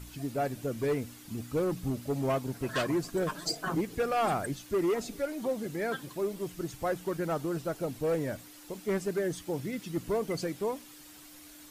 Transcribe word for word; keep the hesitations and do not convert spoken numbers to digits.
atividade também no campo como agropecuarista e pela experiência e pelo envolvimento. Foi um dos principais coordenadores da campanha. Como que recebeu esse convite? De pronto aceitou?